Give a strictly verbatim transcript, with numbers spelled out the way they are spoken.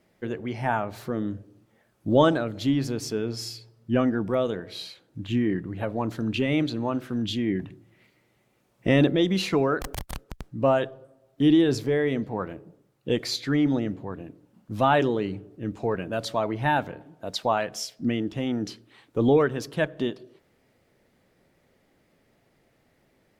that we have from one of Jesus's younger brothers, Jude. We have one from James and one from Jude. And it may be short, but it is very important, extremely important, vitally important. That's why we have it. That's why it's maintained. The Lord has kept it